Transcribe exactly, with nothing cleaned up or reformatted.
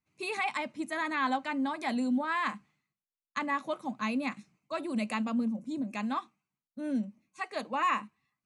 พี่ให้ไอซ์พิจารณาแล้วกันเนาะอย่าลืมว่าอนาคตของไอซ์เนี่ยก็อยู่ในการประเมินของพี่เหมือนกันเนาะอืมถ้าเกิดว่า